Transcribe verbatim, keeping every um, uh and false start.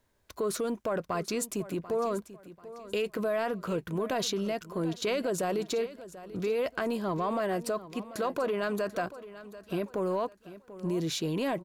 कोसळून पडपाची स्थिती पळोवन एक वेळार घटमूट आशिल्ले खंयचेय गजालीचेर वेळ आनी हवामानाचो कितलो परिणाम जाता हें पळोवप निरशेणी हाडटा.